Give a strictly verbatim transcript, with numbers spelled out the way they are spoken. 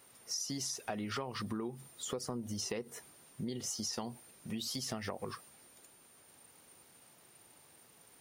six allée Georges Blot, soixante-dix-sept mille six cents Bussy-Saint-Georges